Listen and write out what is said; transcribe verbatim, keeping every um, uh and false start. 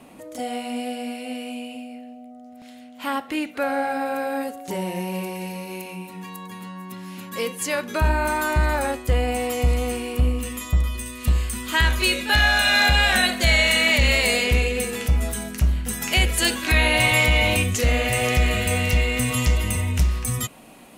Happy birthday, it's your birthday. Happy birthday, it's a great day.